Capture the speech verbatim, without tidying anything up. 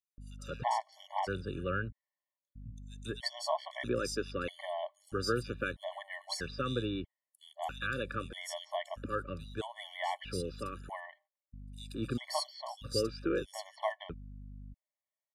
but the words that you learn. There's also maybe like this like reverse effect that when you're, when there's somebody at a company that's like a part of building the actual software, you can become so close to it that it's hard to